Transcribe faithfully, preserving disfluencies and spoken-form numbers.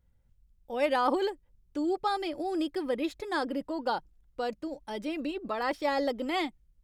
ओए राहुल, तूं भामें हून इक वरिश्ठ नागरिक होगा, पर तूं अजें बी बड़ा शैल लग्गना ऐं।